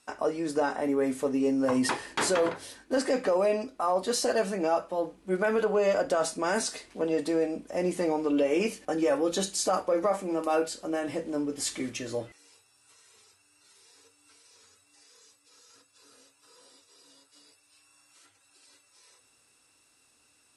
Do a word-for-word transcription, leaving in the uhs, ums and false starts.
I'll use that anyway for the inlays. So let's get going. I'll just set everything up. I'll remember to wear a dust mask when you're doing anything on the lathe. And yeah, we'll just start by roughing them out and then hitting them with the screw chisel.